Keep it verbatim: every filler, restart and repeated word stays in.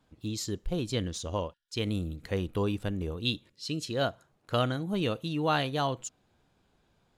衣饰配件的时候，建议你可以多一分留意。星期二可能会有意外要